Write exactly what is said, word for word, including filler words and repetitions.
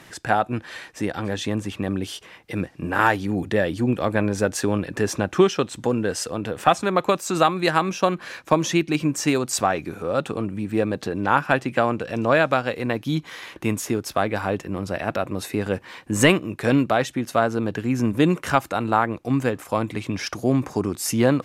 Experten. Sie engagieren sich nämlich im NAJU, der Jugendorganisation des Naturschutzbundes. Und fassen wir mal kurz zusammen. Wir haben schon vom schädlichen C O zwei gehört und wie wir mit nachhaltiger und erneuerbarer Energie den C O zwei Gehalt in unserer Erdatmosphäre senken können. Beispielsweise mit riesen Windkraftanlagen umweltfreundlichen Strom produzieren.